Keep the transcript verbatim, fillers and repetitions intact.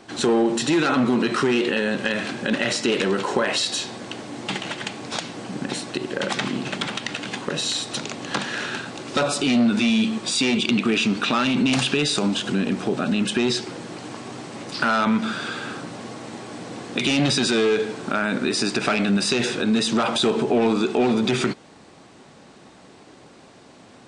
So to do that, I'm going to create a, a, an S data request. S data request. That's in the Sage Integration Client namespace, so I'm just going to import that namespace. Um, again, this is a uh, this is defined in the S I F, and this wraps up all of the, all of the different